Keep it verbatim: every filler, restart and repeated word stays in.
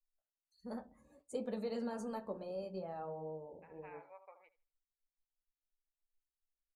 Sí, prefieres más una comedia o, Ajá, o- algo cómico.